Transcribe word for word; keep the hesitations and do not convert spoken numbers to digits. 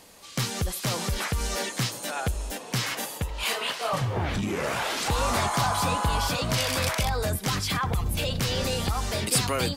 Let's go. Uh, Here we go. Yeah. In the club, shaking, shaking it, fellas. Watch how I'm taking it up and down. It's a private